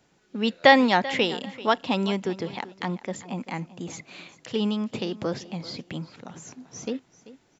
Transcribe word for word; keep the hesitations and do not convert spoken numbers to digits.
Return your tray. What can you do to help uncles and aunties cleaning tables and sweeping floors? See?